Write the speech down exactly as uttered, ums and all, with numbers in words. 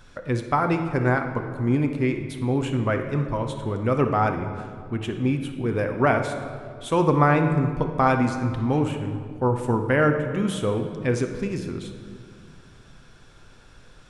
As body cannot but communicate its motion by impulse to another body, which it meets with at rest, so the mind can put bodies into motion, or forbear to do so, as it pleases.